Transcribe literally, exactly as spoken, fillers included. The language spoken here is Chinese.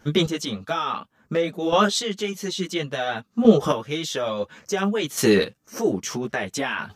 并且警告美国是这次事件的幕后黑手，将为此付出代价。